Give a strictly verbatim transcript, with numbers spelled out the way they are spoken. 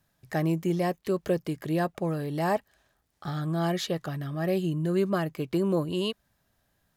गिरायकांनी दिल्यात त्यो प्रतिक्रिया पळयल्यार आंगार शेकना मरे ही नवी मार्केटिंग मोहीम?